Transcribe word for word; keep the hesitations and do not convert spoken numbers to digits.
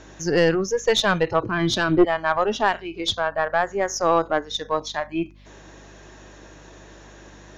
روز سه‌شنبه تا پنجشنبه در نوار شرقی کشور در بعضی از ساعات وزش باد شدید